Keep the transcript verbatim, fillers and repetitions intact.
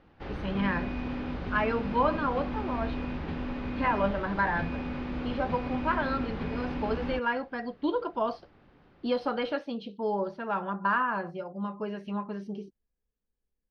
cem reais. Aí eu vou na outra loja, que é a loja mais barata, e já vou comparando, entendeu? As coisas, e lá eu pego tudo que eu posso, e eu só deixo assim, tipo, sei lá, uma base, alguma coisa assim, uma coisa assim que